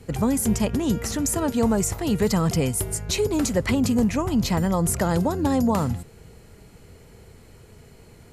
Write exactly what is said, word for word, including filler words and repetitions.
Advice and techniques from some of your most favourite artists. Tune into the Painting and Drawing channel on Sky one ninety-one.